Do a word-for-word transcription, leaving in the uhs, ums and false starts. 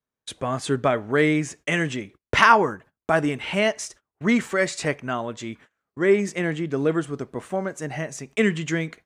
Sponsored by Raze Energy. Powered by the enhanced refresh technology, Raze Energy delivers with a performance-enhancing energy drink